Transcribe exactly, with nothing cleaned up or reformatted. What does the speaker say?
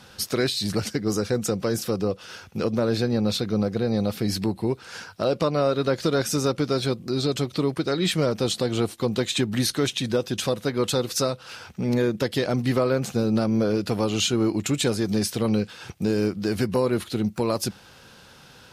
streścić, dlatego zachęcam Państwa do odnalezienia naszego nagrania na Facebooku. Ale pana redaktora chcę zapytać o rzecz, o którą pytaliśmy, a też także w kontekście bliskości daty czwartego czerwca. Takie ambiwalentne nam towarzyszyły uczucia. Z jednej strony wybory, w którym Polacy